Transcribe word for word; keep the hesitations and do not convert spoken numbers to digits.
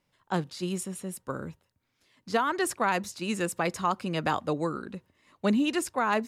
of Jesus' birth. John describes Jesus by talking about the Word. When he describes